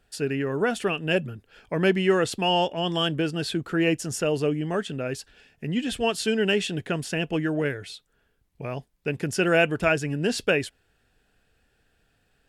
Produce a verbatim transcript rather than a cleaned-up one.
city or a restaurant in Edmond, or maybe you're a small online business who creates and sells O U merchandise, and you just want Sooner Nation to come sample your wares. Well, then consider advertising in this space.